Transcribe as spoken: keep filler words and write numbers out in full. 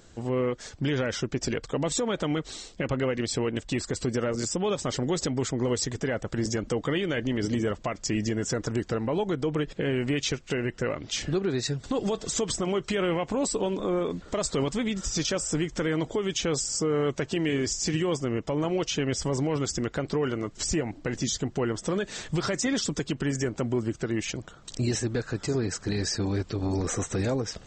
в ближайшую пятилетку. Обо всем этом мы поговорим сегодня в киевской студии «Радио Свобода» с нашим гостем, бывшим главой секретариата президента Украины, одним из лидеров партии «Единый центр» Виктором Балогой. Добрый вечер, Виктор Иванович. Добрый вечер. Ну вот, собственно, мой первый вопрос, он э, простой. Вот вы видите сейчас Виктора Януковича с э, такими серьезными полномочиями, с возможностями контроля над всем политическим полем страны. Вы хотели, чтобы таким президентом был Виктор Ющенко? Если бы я хотел, и, скорее всего, это было состоялось,